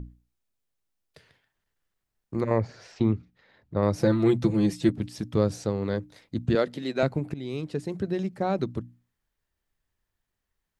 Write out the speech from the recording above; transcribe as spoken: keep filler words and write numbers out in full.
Nossa, sim. Nossa, é muito ruim esse tipo de situação, né? E pior que lidar com cliente é sempre delicado,